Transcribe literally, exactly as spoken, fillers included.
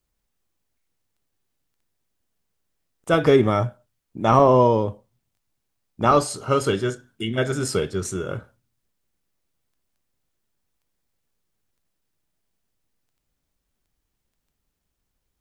这样可以吗？然后然后水喝水就是应该就是水就是了。